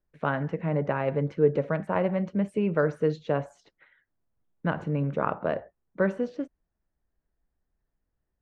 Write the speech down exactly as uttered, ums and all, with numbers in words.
fun to kind of dive into a different side of intimacy versus just, not to name drop, but versus just